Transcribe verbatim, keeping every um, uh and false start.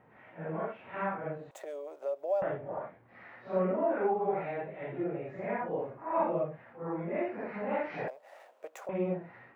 and what happens to the boiling point. So in a moment we'll go ahead and do an example of a problem where we make the connection between